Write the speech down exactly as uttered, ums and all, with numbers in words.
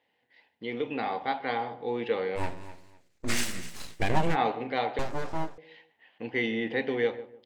Nhưng lúc nào phát ra ôi trời ơi, lúc nào cũng cao chót vót, không khi thấy tui hông?